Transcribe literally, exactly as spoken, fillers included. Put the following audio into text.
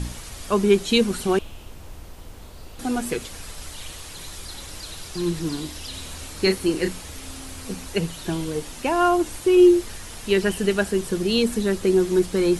objetivo, sonho farmacêutica. Uhum. E assim, é, é tão legal, sim. E eu já estudei bastante sobre isso, já tenho alguma experiência